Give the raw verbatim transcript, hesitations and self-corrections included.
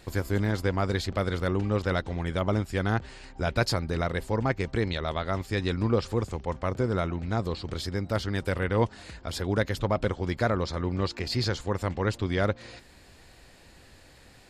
Asociaciones de madres y padres de alumnos de la Comunidad Valenciana la tachan de la reforma que premia la vagancia y el nulo esfuerzo por parte del alumnado. Su presidenta, Sonia Terrero, asegura que esto va a perjudicar a los alumnos que sí se esfuerzan por estudiar.